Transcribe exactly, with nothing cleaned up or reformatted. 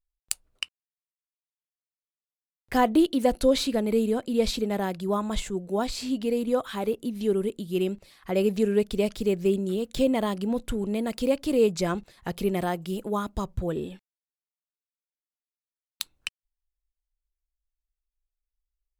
Kandi ithatũ ciganĩrĩirio iria cirĩ na rangi wa macungwa cihingĩrĩirio harĩ ithiũrũrĩ igĩrĩ, harĩa gĩthiũrũrĩ kĩrĩa kĩrĩ thĩinĩ kĩna rangi mũtune na kĩrĩa kĩrĩ nja kĩrĩ na rangi wa purple.